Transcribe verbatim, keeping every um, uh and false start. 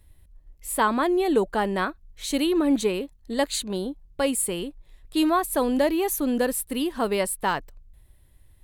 सामान्य लोकांना श्री म्हणजे लक्ष्मी, पैसे किंवा सौंदर्यसुंदर स्त्री हवे असतात.